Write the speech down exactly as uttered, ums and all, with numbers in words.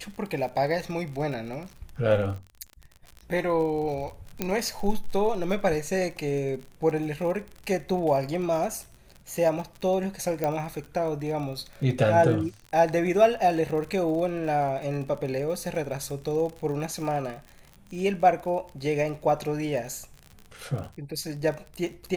porque la paga es muy buena, ¿no? Claro. Pero no es justo, no me parece que por el error que tuvo alguien más, seamos todos los que salgamos afectados, digamos. Y tanto. Al, al- debido al, al error que hubo en la, en el papeleo, se retrasó todo por una semana y el barco llega en cuatro días. Fua. Entonces ya ti-